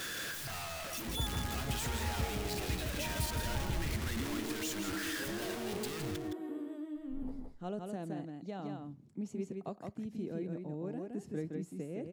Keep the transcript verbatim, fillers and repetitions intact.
Uh, I'm just really happy he's getting a chance to there. You make a great point there, Sooner. Hallo zusammen. Ja, wir sind wieder aktiv in euren Ohren. Das freut uns sehr.